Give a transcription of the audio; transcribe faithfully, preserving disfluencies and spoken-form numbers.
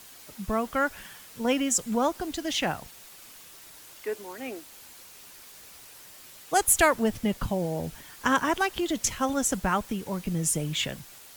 broker. Ladies, welcome to the show. Good morning. Let's start with Nicole. Uh, I'd like you to tell us about the organization.